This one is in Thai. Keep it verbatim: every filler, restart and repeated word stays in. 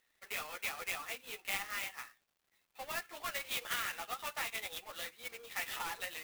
เดี๋ยวเดี๋ยวเดี๋ยวให้ทีมแก้ให้ค่ะเพราะว่าทุกคนในทีมอ่านแล้วก็เข้าใจกันอย่างนี้หมดเลยพี่ไม่มีใครค้านเลยเลย